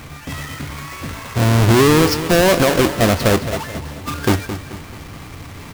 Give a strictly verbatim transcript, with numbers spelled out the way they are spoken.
Here's four, no, eight, oh, that's right.